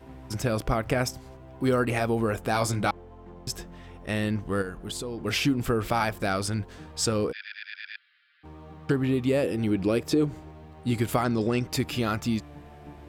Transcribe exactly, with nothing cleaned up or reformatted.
Tales podcast. We already have over a thousand dollars, and we're we're so we're shooting for five thousand. So, if you haven't contributed yet, and you would like to, you could find the link to Chianti's